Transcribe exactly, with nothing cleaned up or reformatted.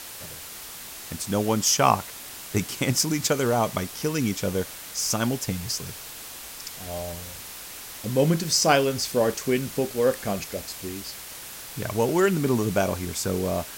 And to no one's shock, they cancel each other out by killing each other simultaneously. Oh. A moment of silence for our twin folkloric constructs, please. Yeah, well, we're in the middle of the battle here, so uh,